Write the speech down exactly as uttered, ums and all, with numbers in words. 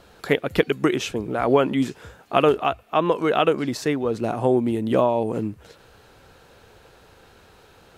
Okay, I kept the British thing. Like I weren't using. I don't. I, I'm not. Really, I don't really say words like homie and y'all and.